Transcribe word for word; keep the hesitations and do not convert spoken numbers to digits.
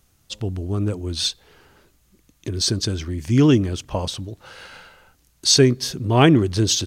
but one that was, in a sense, as revealing as possible. Saint Meinrad's Institute